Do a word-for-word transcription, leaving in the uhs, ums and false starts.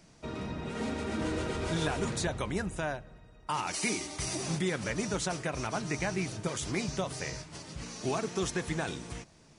La lucha comienza aquí. Bienvenidos al Carnaval de Cádiz dos mil doce. Cuartos de final.